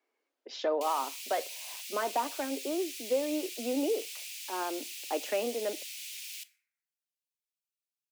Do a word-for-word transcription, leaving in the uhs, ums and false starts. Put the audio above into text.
show off. But my background is very unique. Um, I trained in a